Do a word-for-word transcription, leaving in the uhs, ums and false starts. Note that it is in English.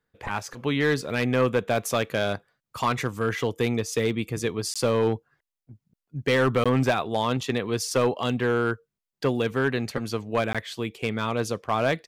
past couple years, and I know that that's like a controversial thing to say because it was so bare bones at launch and it was so under delivered in terms of what actually came out as a product.